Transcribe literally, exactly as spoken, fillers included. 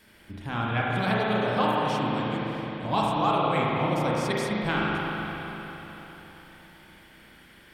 in town. And I had a bit of a health issue lately. I lost a lot of weight, almost like sixty pounds.